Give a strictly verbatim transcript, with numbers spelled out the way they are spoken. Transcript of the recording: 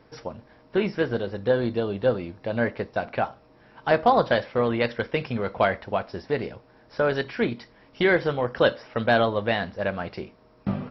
one, please visit us at w w w dot nerdkits dot com. I apologize for all the extra thinking required to watch this video, so as a treat, here are some more clips from Battle of the Bands at M I T.